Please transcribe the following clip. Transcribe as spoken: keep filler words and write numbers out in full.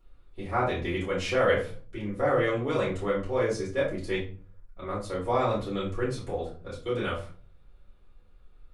He had indeed, when sheriff, been very unwilling to employ as his deputy, a man so violent and unprincipled as Goodenough.